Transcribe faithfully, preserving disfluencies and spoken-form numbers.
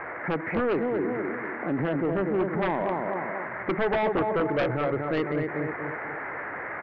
have purity and have possessive power. The Pope also spoke about how the saintly